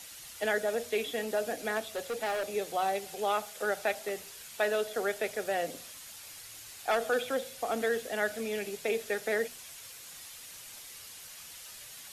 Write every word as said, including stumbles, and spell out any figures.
and our devastation doesn't match the totality of lives lost or affected by those horrific events. Our first responders in our community face their fair